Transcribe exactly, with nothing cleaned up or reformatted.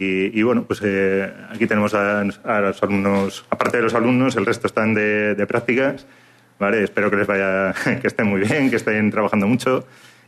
Y, y bueno, pues eh, aquí tenemos a, a los alumnos, aparte de los alumnos, el resto están de, de prácticas, ¿vale? Espero que les vaya, que estén muy bien, que estén trabajando mucho.